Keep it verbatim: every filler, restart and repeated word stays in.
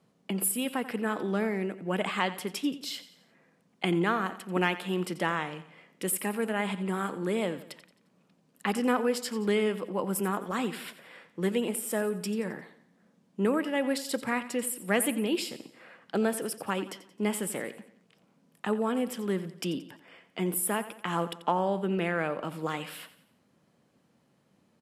and see if I could not learn what it had to teach, and not, when I came to die, discover that I had not lived. I did not wish to live what was not life. Living is so dear. Nor did I wish to practice resignation, unless it was quite necessary. I wanted to live deep and suck out all the marrow of life.